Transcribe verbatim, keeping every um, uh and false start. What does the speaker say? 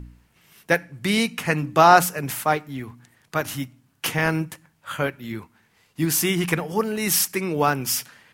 That bee can buzz and fight you, but he can't hurt you. You see, he can only sting once,